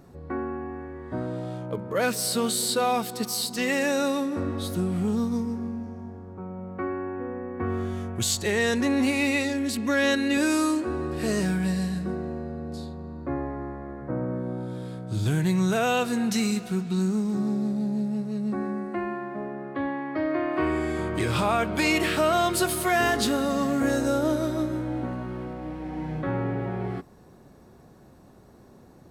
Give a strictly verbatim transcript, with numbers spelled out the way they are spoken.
A breath so soft it stills the room. We're standing here as brand new parents, learning love in deeper bloom. Your heartbeat hums a fragile rhythm.